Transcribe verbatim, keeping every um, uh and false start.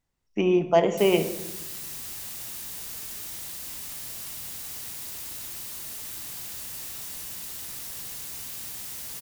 Sí, parece,